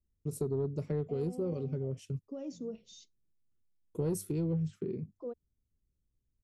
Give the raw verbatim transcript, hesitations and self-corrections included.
الصيدليات ده حاجة كويسة ولا حاجة آه وحشة؟ كويس ووحش. كويس في ايه وحش في ايه؟ كويس.